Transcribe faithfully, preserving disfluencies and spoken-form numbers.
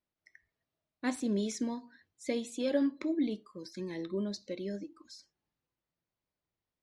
Asimismo, se hicieron públicos en algunos periódicos.